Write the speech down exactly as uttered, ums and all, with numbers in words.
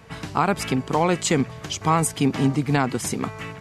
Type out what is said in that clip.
arapskim prolećem, španskim indignadosima.